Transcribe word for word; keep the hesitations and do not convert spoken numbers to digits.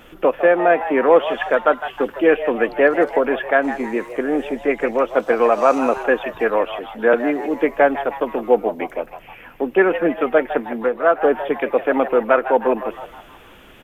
Το θέμα κυρώσεις κατά της Τουρκίας τον Δεκέμβριο, χωρίς κάνει τη διευκρίνηση τι ακριβώς θα περιλαμβάνουν αυτές οι κυρώσεις. Δηλαδή ούτε καν σε αυτόν τον κόπο μπήκαν. Ο κύριος Μητσοτάκης από την πλευρά του έθεσε και το θέμα του εμπάρκου όπλων